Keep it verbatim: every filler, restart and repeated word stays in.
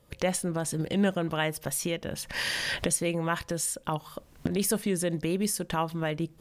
dessen, was im Inneren bereits passiert ist. Deswegen macht es auch nicht so viel Sinn, Babys zu taufen, weil die